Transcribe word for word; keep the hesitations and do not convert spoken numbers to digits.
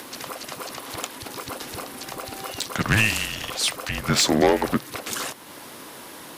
Can we speed this along a bit?